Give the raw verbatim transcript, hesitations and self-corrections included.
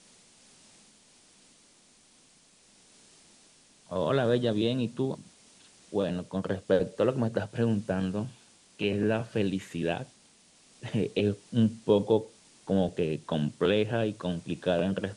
Hola, Bella, bien, ¿y tú? Bueno, con respecto a lo que me estás preguntando, ¿qué es la felicidad? Es un poco como que compleja y complicada en